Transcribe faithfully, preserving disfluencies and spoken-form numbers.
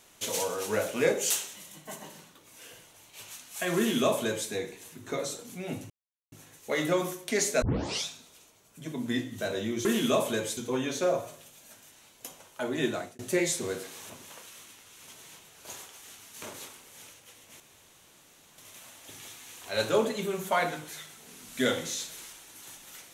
or red lips. I really love lipstick because mm, when you don't kiss that, you can be better use. I really love lipstick on yourself. I really like the taste of it. And I don't even find it girlish.